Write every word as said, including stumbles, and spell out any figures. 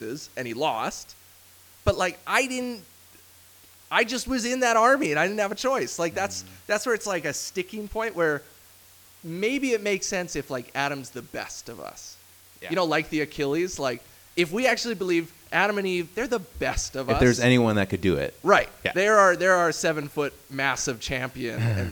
and he lost. But like, I didn't, I just was in that army and I didn't have a choice. Like that's, mm-hmm. that's where it's like a sticking point where maybe it makes sense if like Adam's the best of us, yeah. you know, like the Achilles, like if we actually believe Adam and Eve, they're the best of if us. If there's anyone that could do it. Right. Yeah. There are, there are seven foot massive champion and